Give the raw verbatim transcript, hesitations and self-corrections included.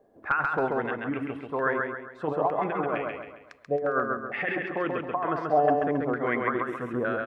Passover and that beautiful story. So they're on their way. They are headed toward the promised land. Things are going great for the, uh,